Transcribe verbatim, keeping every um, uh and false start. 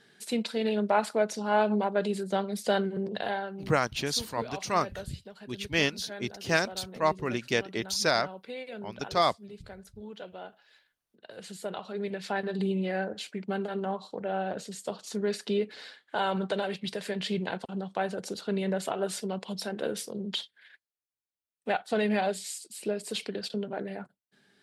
Teamtraining und Basketball zu haben, aber die Saison ist dann ähm, branches from the trunk, which means it can't properly get its sap on the top. Lief ganz gut, aber es ist dann auch irgendwie eine feine Linie, spielt man dann noch oder ist es doch zu risky? Ähm, und dann habe ich mich dafür entschieden, einfach noch weiter zu trainieren, dass alles hundert Prozent ist. Und ja, von dem her ist das letzte Spiel ist schon eine Weile her.